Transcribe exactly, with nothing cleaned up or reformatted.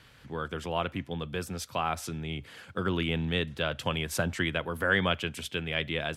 where there's a lot of people in the business class in the early and mid uh, twentieth century that were very much interested in the idea as